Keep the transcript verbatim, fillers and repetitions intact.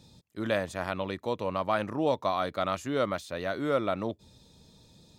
Yleensä hän oli kotona vain ruoka-aikana syömässä ja yöllä nukkui.